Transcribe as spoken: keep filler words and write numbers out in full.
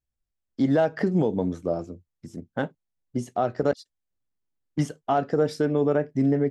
İlla kız mı olmamız lazım bizim? Ha? Biz arkadaş biz arkadaşların olarak dinlemek